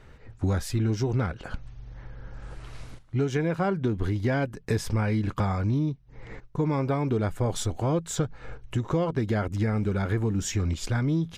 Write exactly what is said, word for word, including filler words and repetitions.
Voici le journal. Le général de brigade Esmaïl Qaani, commandant de la force Quds du corps des gardiens de la révolution islamique,